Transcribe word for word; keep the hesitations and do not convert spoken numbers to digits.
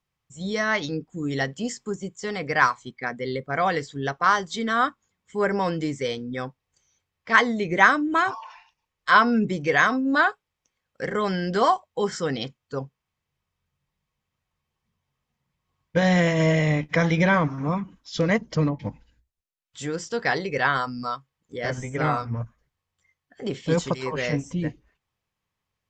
Sia in cui la disposizione grafica delle parole sulla pagina forma un disegno. Calligramma, ambigramma, rondò o sonetto? Beh, calligramma? Sonetto no. Giusto, calligramma. Yes. Calligramma. Poi ho fatto lo Difficili queste. scientifico.